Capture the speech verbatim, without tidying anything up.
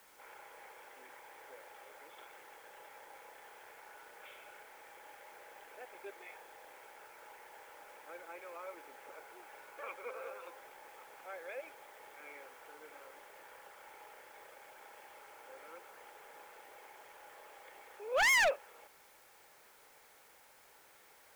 That's a good man. I, I know I was impressed. Alright, ready? I am. Turn it on. Turn it on. Woo!